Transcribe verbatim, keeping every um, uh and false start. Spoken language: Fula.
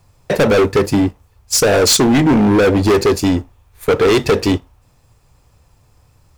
taɓal tati sa suwi ɗum laabi jeetati fotay tati.